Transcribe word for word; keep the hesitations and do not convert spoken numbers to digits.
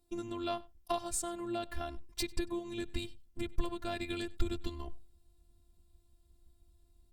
നിന്നുള്ള അഹസാനുള്ള ഖാൻ ചിറ്റഗോങ്ങിലെത്തി വിപ്ലവകാരികളെ തുരത്തുന്നു.